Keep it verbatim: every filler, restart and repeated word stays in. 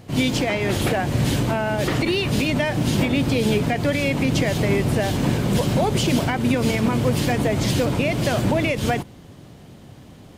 Отличаются э, три вида бюллетеней, которые печатаются. В общем объеме могу сказать, что это более двадцати.